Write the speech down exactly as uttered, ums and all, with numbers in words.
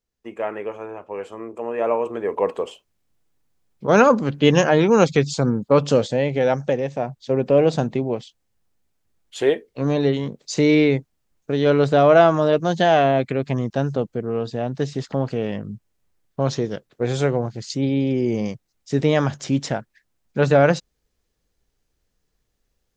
y cosas de esas, porque son como diálogos medio cortos. Bueno, pues tiene, hay algunos que son tochos, ¿eh? Que dan pereza, sobre todo los antiguos. ¿Sí? Emily, sí, pero yo los de ahora modernos ya creo que ni tanto, pero los de antes sí es como que, ¿cómo se dice? Pues eso como que sí, sí tenía más chicha. Los de ahora